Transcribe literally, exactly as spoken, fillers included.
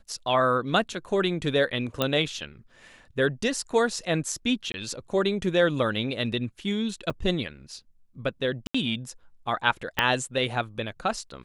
are much according to their inclination, their discourse and speeches according to their learning and infused opinions, but their deeds are after as they have been accustomed.